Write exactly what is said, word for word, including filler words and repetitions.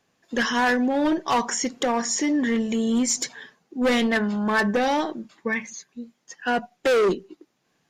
The hormone oxytocin released when a mother breastfeeds her baby.